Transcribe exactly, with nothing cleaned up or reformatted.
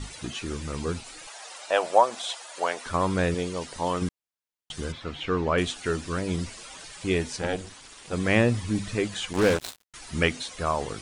that she remembered, at once, when commenting upon the business of Sir Leicester Grange, he had said, "The man who takes risks makes dollars."